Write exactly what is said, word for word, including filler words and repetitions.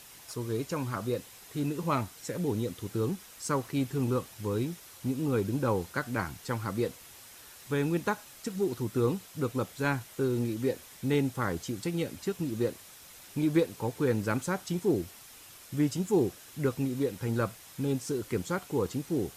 số ghế trong Hạ viện thì nữ hoàng sẽ bổ nhiệm thủ tướng sau khi thương lượng với những người đứng đầu các đảng trong Hạ viện. Về nguyên tắc, chức vụ thủ tướng được lập ra từ nghị viện nên phải chịu trách nhiệm trước nghị viện. Nghị viện có quyền giám sát chính phủ. Vì chính phủ được nghị viện thành lập nên sự kiểm soát của chính phủ